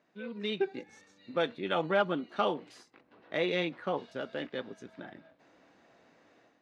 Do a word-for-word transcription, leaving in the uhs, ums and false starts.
uniqueness. But you know, Reverend Coates, A A Coates, I think that was his name.